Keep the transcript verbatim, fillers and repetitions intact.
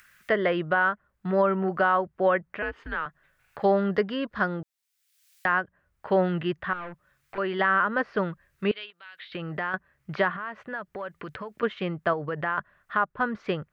ꯇ ꯂꯩꯕ ꯃꯣꯔꯃꯨꯒꯥꯎ ꯄꯣꯔꯠ ꯇ꯭ꯔꯁꯠꯅ ꯈꯣꯡꯗꯒꯤ ꯐꯪꯕ ꯆꯥꯛ, ꯈꯣꯡꯒꯤ ꯊꯥꯎ, ꯀꯣꯏꯂꯥ ꯑꯃꯁꯨꯡ ꯃꯤꯔꯩꯕꯥꯛꯁꯤꯡꯗ ꯖꯍꯥꯖꯅ ꯄꯣꯠ ꯄꯨꯊꯣꯛ ꯄꯨꯁꯤꯟ ꯇꯧꯕꯗ ꯍꯥꯞꯐꯝꯁꯤꯡ